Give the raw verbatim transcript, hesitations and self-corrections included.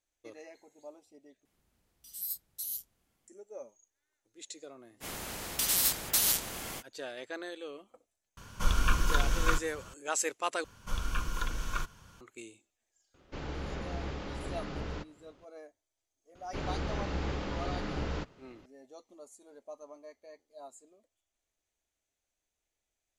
এটাই করতে ভালো সেটা একটু ছিল তো বৃষ্টির কারণে। আচ্ছা এখানে হলো আপনাদের যে গাছের পাতা কি পরে যে যত্ন ছিল পাতা ভাঙ্গা একটা ছিল